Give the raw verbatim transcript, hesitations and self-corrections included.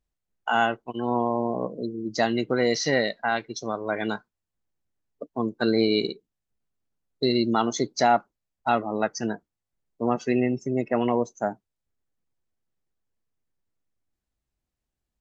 আর কোনো জার্নি করে এসে আর কিছু ভালো লাগে না। তখন খালি এই মানসিক চাপ, আর ভালো লাগছে না। তোমার ফ্রিল্যান্সিং এ কেমন অবস্থা?